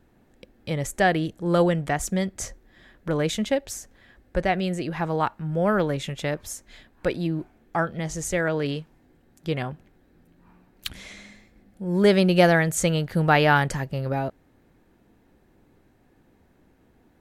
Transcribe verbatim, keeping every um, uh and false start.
in a study, low investment relationships, but that means that you have a lot more relationships, but you aren't necessarily, you know, living together and singing Kumbaya and talking about